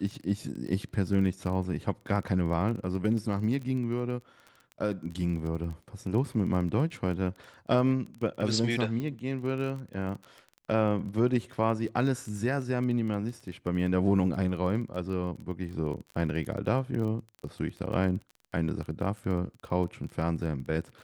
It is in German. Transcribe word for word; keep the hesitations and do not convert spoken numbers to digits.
ich, ich, ich persönlich zu Hause, ich habe gar keine Wahl. Also wenn es nach mir gingen würde, äh, gingen würde, was ist denn los mit meinem Deutsch heute? Ähm, also wenn es nach mir gehen würde, ja, äh, würde ich quasi alles sehr, sehr minimalistisch bei mir in der Wohnung einräumen. Also wirklich so ein Regal dafür, das tue ich da rein, eine Sache dafür, Couch und Fernseher im Bett